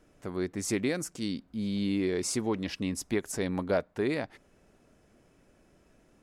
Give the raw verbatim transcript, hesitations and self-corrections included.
Это Зеленский и сегодняшняя инспекция МАГАТЭ.